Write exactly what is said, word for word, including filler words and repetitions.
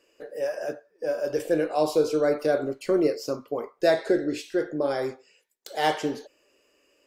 a, a defendant also has the right to have an attorney at some point. That could restrict my actions.